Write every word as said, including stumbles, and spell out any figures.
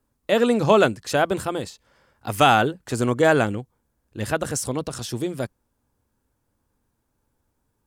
ארלינג הולנד, כשהיה בן חמש. אבל, כשזה נוגע לנו, לאחד החסכונות החשובים וה...